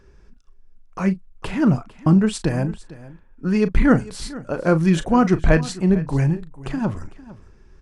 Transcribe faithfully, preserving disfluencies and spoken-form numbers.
I cannot understand the appearance of these quadrupeds in a granite cavern.